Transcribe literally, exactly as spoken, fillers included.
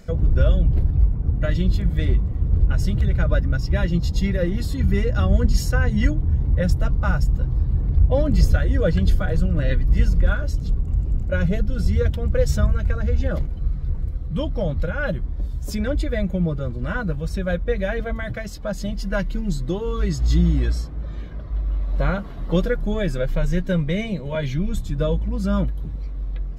algodão, pra gente ver, assim que ele acabar de mastigar, a gente tira isso e vê aonde saiu esta pasta. Onde saiu, a gente faz um leve desgaste para reduzir a compressão naquela região. Do contrário, se não estiver incomodando nada, você vai pegar e vai marcar esse paciente daqui uns dois dias, tá? Outra coisa, vai fazer também o ajuste da oclusão.